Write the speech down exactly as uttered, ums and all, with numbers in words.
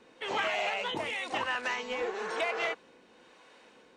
Get into the menu! Get it!